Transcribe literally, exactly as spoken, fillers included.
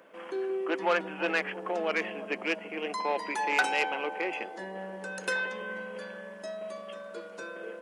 Good morning to the next caller. This is the Grid Healing Call. Please say your name and location.